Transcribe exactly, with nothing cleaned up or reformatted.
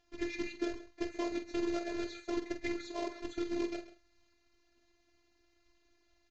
Geschichte der Vorsitzende eines Volksdings auf zu